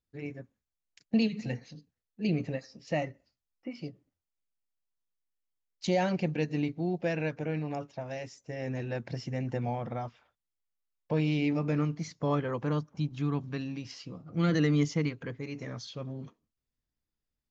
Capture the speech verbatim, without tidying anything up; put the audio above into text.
Vedo. Limitless. Limitless, serio. Sì, sì. C'è anche Bradley Cooper, però in un'altra veste, nel presidente Morraf. Poi, vabbè, non ti spoilerò, però ti giuro, bellissima. Una delle mie serie preferite in assoluto.